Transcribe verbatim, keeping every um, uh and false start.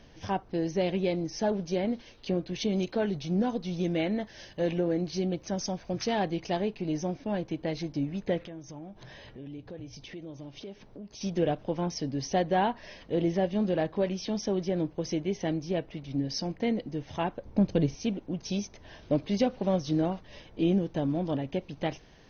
Frappes aériennes saoudiennes qui ont touché une école du nord du Yémen. L'O N G Médecins sans frontières a déclaré que les enfants étaient âgés de huit à quinze ans. L'école est située dans un fief houthi de la province de Sada. Les avions de la coalition saoudienne ont procédé samedi à plus d'une centaine de frappes contre les cibles houthistes dans plusieurs provinces du nord et notamment dans la capitale